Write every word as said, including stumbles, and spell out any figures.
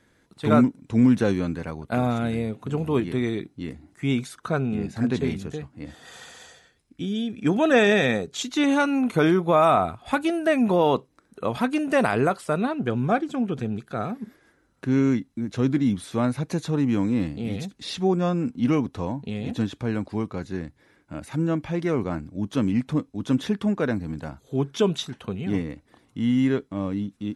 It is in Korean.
제가 동물, 동물자유연대라고 아, 예. 그 정도 예. 되게 예. 귀에 익숙한 예, 삼 대 메이저죠. 예. 이 요번에 취재한 결과 확인된 것 어, 확인된 안락사는 한 몇 마리 정도 됩니까? 그 저희들이 입수한 사체 처리 비용이 예. 십오 년 일월부터 예. 이천십팔 년 구월까지 삼 년 팔 개월간 오 점 일 톤, 오 점 칠 톤 가량 됩니다. 오 점 칠 톤이요? 예. 이, 어, 이, 이